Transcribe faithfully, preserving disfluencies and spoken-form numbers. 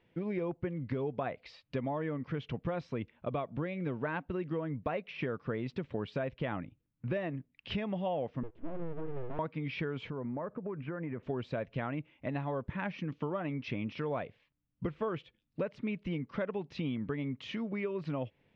Newly opened Go Bikes, Demario and Crystal Presley, about bringing the rapidly growing bike share craze to Forsyth County. Then, Kim Hall from Walking shares her remarkable journey to Forsyth County and how her passion for running changed her life. But first, let's meet the incredible team bringing two wheels and a